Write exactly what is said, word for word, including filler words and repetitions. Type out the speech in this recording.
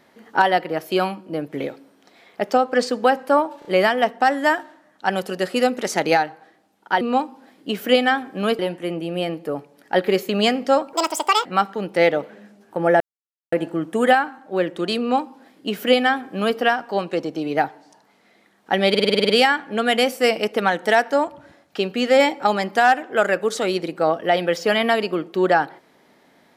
a la creación de empleo. Estos presupuestos le dan la espalda a nuestro tejido empresarial al mismo y frenan nuestro emprendimiento, al crecimiento de nuestros sectores más punteros, como la agricultura o el turismo, y frenan nuestra competitividad. Almería no merece este maltrato que impide aumentar los recursos hídricos, la inversión en agricultura,